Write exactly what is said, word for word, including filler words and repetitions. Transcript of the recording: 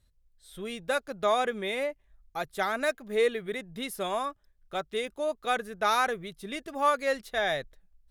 सुइदक दरमे अचानक भेल वृद्धिसँ कतेको कर्जदार विचलित भऽ गेल छथि।